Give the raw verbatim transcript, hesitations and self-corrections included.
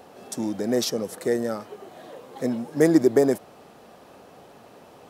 to the nation of Kenya, and mainly the benefit